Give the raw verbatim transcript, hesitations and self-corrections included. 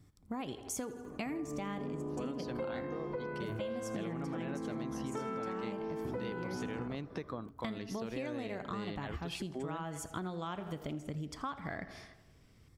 Right. So Aaron's dad is David Carr, the famous de alguna manera también sirve para que de posteriormente con con la historia de, we'll hear later on about how she draws on a lot of the things that he taught her.